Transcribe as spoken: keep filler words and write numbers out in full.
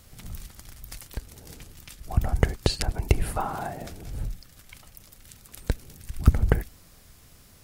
one hundred seventy-five, one hundred